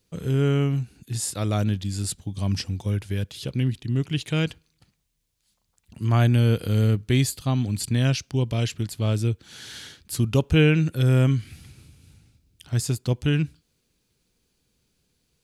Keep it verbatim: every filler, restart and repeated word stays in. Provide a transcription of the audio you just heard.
äh, ist alleine dieses Programm schon Gold wert. Ich habe nämlich die Möglichkeit, meine äh, Bassdrum und Snare-Spur beispielsweise zu doppeln. Ähm, heißt das doppeln?